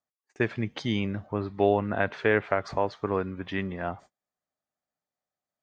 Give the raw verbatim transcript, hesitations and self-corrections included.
Stephanie Keene was born at Fairfax Hospital in Virginia.